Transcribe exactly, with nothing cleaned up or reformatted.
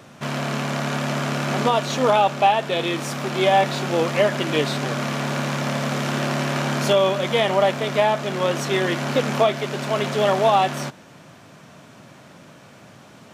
I'm not sure how bad that is for the actual air conditioner. So again, what I think happened was here, he couldn't quite get the twenty-two hundred watts.